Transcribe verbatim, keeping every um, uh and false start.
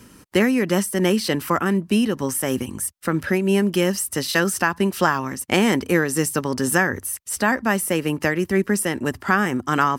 They're your destination for unbeatable savings, from premium gifts to show-stopping flowers and irresistible desserts. Start by saving thirty-three percent with Prime on all